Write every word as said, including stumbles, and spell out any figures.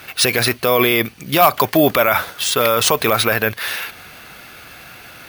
sekä sitten oli Jaakko Puuperä Sotilaslehden